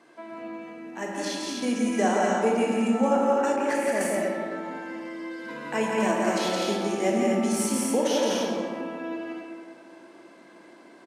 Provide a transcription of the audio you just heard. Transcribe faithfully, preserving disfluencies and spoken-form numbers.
Adixidedida bererirua agertzen. Aita adixidediden bizi oso.